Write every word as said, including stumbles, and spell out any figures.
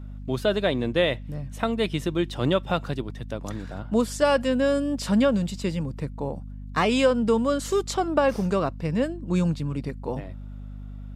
모사드가 있는데 네. 상대 기습을 전혀 파악하지 못했다고 합니다. 모사드는 전혀 눈치채지 못했고 아이언돔은 수천 발 공격 앞에는 무용지물이 됐고 네.